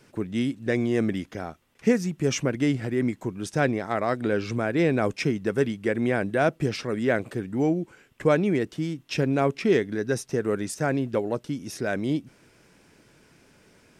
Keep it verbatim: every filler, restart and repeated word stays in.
کوردی دەنگی ئەمریکا. هێزی پێشمەرگەی هەرێمی کوردستانی عێراق لە ژمارەیە ناوچەی دەڤەری گەرمیاندا پێشڕەویان کردووە و توانیوێتی چەند ناوچەیەک لە دەست تێرۆریستانی دەوڵەتی ئیسلامی